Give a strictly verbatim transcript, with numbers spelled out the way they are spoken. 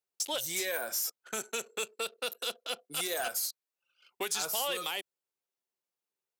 Slipped. Yes. Yes. Which is I probably slipped. my